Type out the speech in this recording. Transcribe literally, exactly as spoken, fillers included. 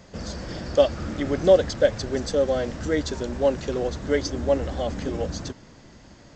But you would not expect a wind turbine greater than one kilowatt, greater than one and a half kilowatts to